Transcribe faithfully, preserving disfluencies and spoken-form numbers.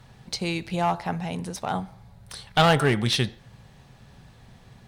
to P R campaigns as well. And I agree, we should